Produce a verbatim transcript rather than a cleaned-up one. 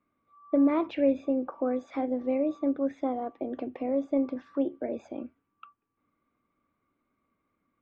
The match racing course has a very simple setup in comparison to fleet racing.